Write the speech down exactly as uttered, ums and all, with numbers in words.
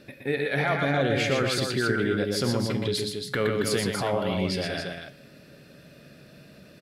How bad is Shar security that someone can just go to the same colony he's at?